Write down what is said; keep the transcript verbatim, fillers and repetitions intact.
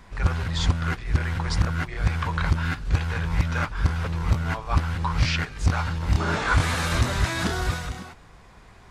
in grado di sopravvivere in questa buia epoca per dare vita ad una nuova coscienza umana.